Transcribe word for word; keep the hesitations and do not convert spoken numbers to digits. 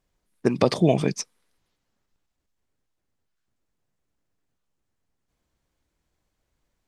T'aimes pas trop en fait.